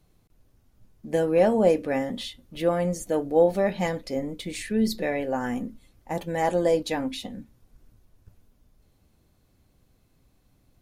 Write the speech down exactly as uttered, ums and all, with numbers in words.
The railway branch joins the Wolverhampton to Shrewsbury line at Madeley Junction.